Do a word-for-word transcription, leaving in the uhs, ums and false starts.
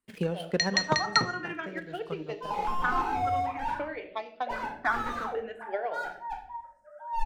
بيعجبك Well, tell us a little bit about your coaching business. Tell us a little bit of your story, how you kind of found yourself in this world.